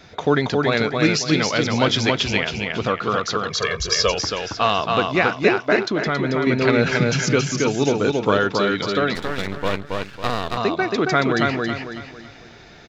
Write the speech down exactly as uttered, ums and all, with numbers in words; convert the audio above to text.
according to plan, at least, you know, as much as it can with our current circumstances. So, uh, but yeah, yeah, back to a time, I know we kind of discussed this a little bit prior to starting the thing, but think back to a time where you